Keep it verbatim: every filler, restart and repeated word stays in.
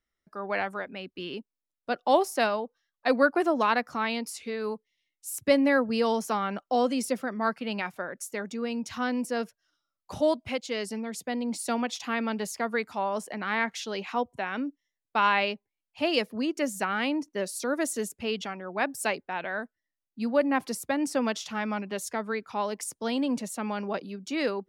or whatever it may be. But also, I work with a lot of clients who spin their wheels on all these different marketing efforts. They're doing tons of cold pitches and they're spending so much time on discovery calls. And I actually help them by, hey, if we designed the services page on your website better, you wouldn't have to spend so much time on a discovery call explaining to someone what you do.